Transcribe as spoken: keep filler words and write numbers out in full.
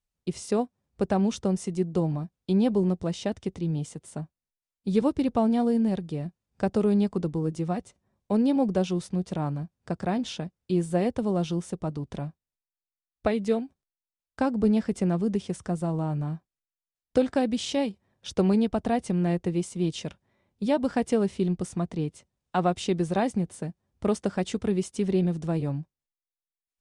И все, потому что он сидит дома и не был на площадке три месяца. Его переполняла энергия, которую некуда было девать, он не мог даже уснуть рано, как раньше, и из-за этого ложился под утро. «Пойдем?» – как бы нехотя на выдохе сказала она. «Только обещай, что мы не потратим на это весь вечер. Я бы хотела фильм посмотреть, а вообще без разницы, просто хочу провести время вдвоем».